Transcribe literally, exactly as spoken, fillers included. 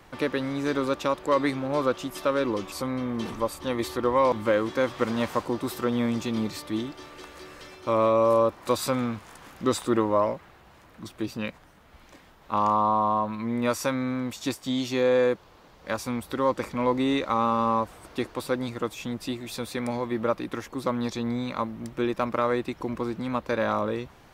Jaké peníze do začátku, abych mohl začít stavět loď. Jsem vlastně vystudoval V U T v Brně fakultu strojního inženýrství. Uh, to jsem dostudoval úspěšně. A měl jsem štěstí, že já jsem studoval technologii a v těch posledních ročnících už jsem si mohl vybrat i trošku zaměření a byly tam právě i ty kompozitní materiály.